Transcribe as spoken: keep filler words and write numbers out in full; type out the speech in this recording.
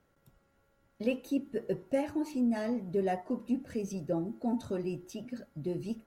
L'équipe perd en finale de la Coupe du Président contre les Tigres de Victor.